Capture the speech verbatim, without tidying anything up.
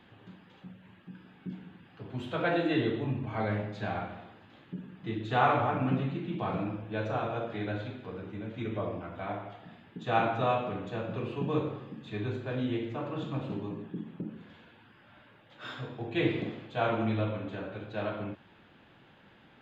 तर पुस्तकाचे जे एकूण भाग आहेत चार, ते चार भाग म्हणजे किती पानं याचा आता त्रेराशिक पद्धतीनं तिरपावून टाका. चारचा पंच्याहत्तर सोबत छेदस्थानी एकचा प्रश्न सोबत. ओके, चार गुणिला पंच्याहत्तर, चारा पंच